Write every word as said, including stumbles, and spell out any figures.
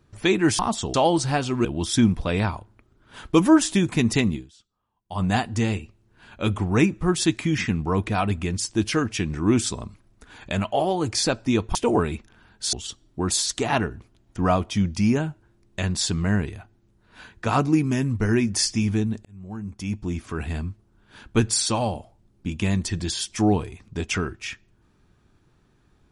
Vader's apostle Saul's Hazaret will soon play out. But verse two continues, on that day, a great persecution broke out against the church in Jerusalem, and all except the apostles' story were scattered throughout Judea and Samaria. Godly men buried Stephen and mourned deeply for him, but Saul began to destroy the church.